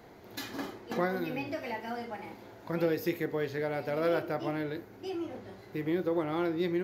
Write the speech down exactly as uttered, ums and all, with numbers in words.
El condimento que le acabo de poner. ¿Cuánto decís que puede llegar a tardar hasta ponerle? diez minutos. diez minutos, bueno, ahora diez minutos.